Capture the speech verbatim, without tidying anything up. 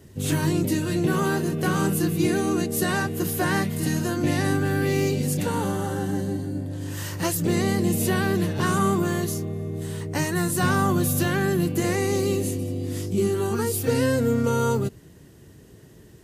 Trying to ignore the thoughts of you, accept the fact that the memory is gone. As minutes turn to hours, and as hours turn to days, you know I spend them all with